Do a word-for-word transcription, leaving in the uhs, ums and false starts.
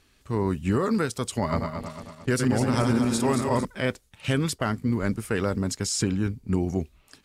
på Jørgen Vester, tror jeg. Her til morgen har vi historien om, at Handelsbanken nu anbefaler, at man skal sælge Novo.